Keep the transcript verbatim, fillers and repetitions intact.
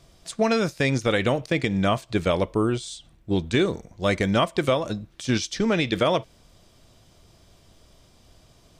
It's one of the things that I don't think enough developers will do. Like enough develop, there's too many developers.